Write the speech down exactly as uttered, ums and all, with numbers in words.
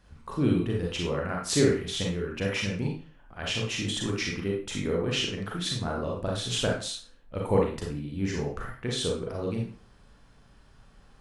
clued that you are not serious in your rejection of me, I shall choose to attribute it to your wish of increasing my love by suspense, according to the usual practice of elegant